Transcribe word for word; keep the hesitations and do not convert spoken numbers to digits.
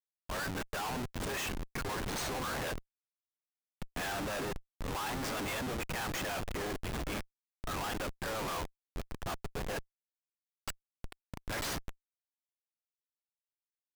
are in the down position towards the sonar head, and that it lines on the end of the camshaft here are lined up parallel with the top of the head. Next.